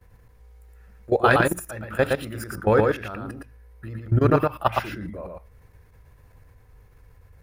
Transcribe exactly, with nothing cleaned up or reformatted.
Wo einst ein prächtiges Gebäude stand, blieb nur noch Asche über.